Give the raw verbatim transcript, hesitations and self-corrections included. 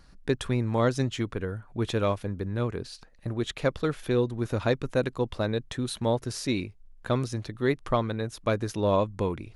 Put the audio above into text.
between Mars and Jupiter, which had often been noticed, and which Kepler filled with a hypothetical planet too small to see, comes into great prominence by this law of Bode.